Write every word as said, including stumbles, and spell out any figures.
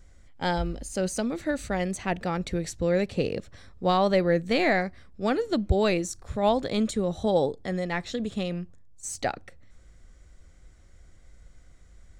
Um, so some of her friends had gone to explore the cave. While they were there, one of the boys crawled into a hole and then actually became stuck.